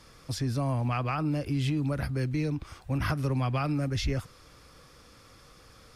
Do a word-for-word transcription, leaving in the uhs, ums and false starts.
سيزون مع بعضنا يجيوا مرحبا بهم ونحضروا مع بعضنا باش